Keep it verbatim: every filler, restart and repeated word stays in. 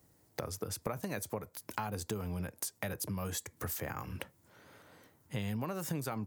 does this. But I think that's what art is doing when it's at its most profound. And one of the things I'm